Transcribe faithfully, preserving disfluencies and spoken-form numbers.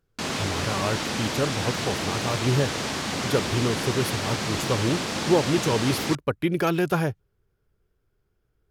ہمارا art teacher بہت خوفناک آدمی ہے۔ جب بھی میں اس سے کوئی سوال پوچھتا ہوں وہ اپنی چوبیس فٹ پٹی نکال لیتا ہے۔